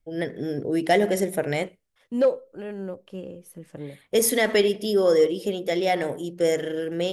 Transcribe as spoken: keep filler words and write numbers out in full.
Una- un- ¿ubicás lo que es el Fernet? No, no, no, no, ¿qué es el Fernet? Es un aperitivo de origen italiano hiper